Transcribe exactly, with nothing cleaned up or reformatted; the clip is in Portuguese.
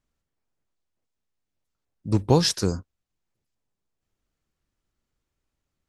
Do poste?